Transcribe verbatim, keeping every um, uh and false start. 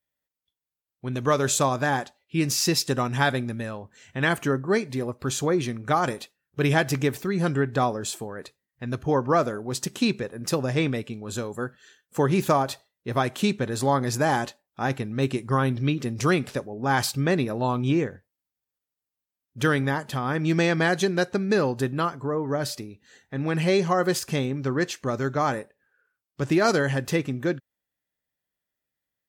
When the brother saw that, he insisted on having the mill, and after a great deal of persuasion got it, but he had to give three hundred dollars for it, and the poor brother was to keep it until the haymaking was over, for he thought, if I keep it as long as that, I can make it grind meat and drink that will last many a long year. During that time you may imagine that the mill did not grow rusty, and when hay harvest came the rich brother got it, but the other had taken good